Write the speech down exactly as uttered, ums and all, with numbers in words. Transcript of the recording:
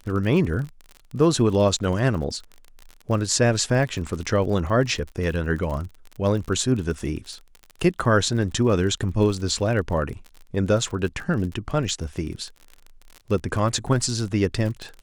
The remainder, those who had lost no animals, wanted satisfaction for the trouble and hardship they had undergone while in pursuit of the thieves. Kit Carson and two others composed this latter party, and thus were determined to punish the thieves, let the consequences of the attempt